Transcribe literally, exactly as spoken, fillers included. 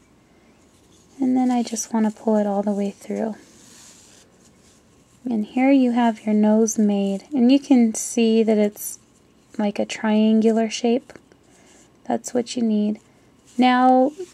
And then I just want to pull it all the way through. And here you have your nose made. And you can see that it's like a triangular shape. That's what you need. Now